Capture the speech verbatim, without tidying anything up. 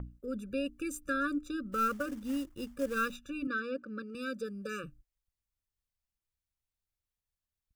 Uzbekistan च बाबर गी इक राश्ट्री नायक मन्नेआ जंदा ऐ।